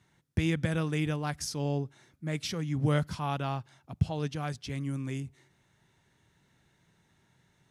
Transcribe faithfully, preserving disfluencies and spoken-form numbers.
Be a better leader like Saul. Make sure you work harder. Apologize genuinely.